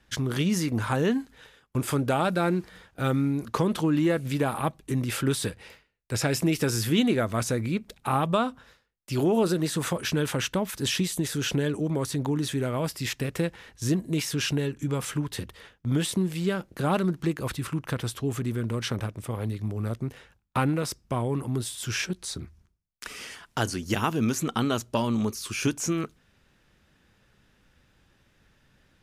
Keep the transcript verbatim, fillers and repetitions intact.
riesigen Hallen und von da dann ähm, kontrolliert wieder ab in die Flüsse. Das heißt nicht, dass es weniger Wasser gibt, aber die Rohre sind nicht so schnell verstopft, es schießt nicht so schnell oben aus den Gullis wieder raus, die Städte sind nicht so schnell überflutet. Müssen wir, gerade mit Blick auf die Flutkatastrophe, die wir in Deutschland hatten vor einigen Monaten, anders bauen, um uns zu schützen? Also ja, wir müssen anders bauen, um uns zu schützen.